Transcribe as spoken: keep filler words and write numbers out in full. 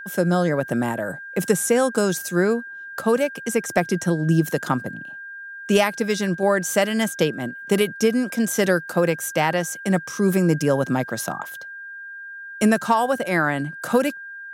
familiar with the matter, if the sale goes through, Kotick is expected to leave the company. The Activision board said in a statement that it didn't consider Kotick's status in approving the deal with Microsoft. In the call with Aaron, Kotick